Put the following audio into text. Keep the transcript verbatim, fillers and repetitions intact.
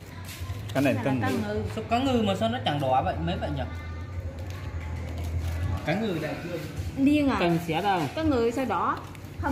Cái này con ngư. ngư. Sao cá ngư mà sao nó chẳng đỏ vậy mấy vậy nhỉ? Cá ngư này chưa? Điên à? Cần xé đâu. Cá ngư sao đỏ?